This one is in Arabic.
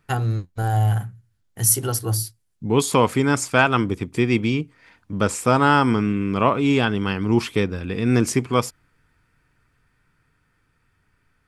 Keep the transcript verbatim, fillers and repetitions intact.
ام السي بلس بلس؟ بص، هو في ناس فعلا بتبتدي بيه، بس انا من رأيي يعني ما يعملوش كده، لان السي بلس